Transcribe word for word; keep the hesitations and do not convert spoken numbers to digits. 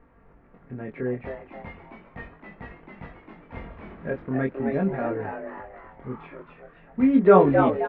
Good night, Trey. That's for making gunpowder, which we don't need.